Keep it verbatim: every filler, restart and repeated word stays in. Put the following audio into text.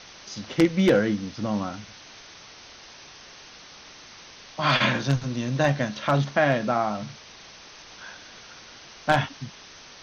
几 K B 而已，你知道吗？哎，这个年代感差距太大了。哎。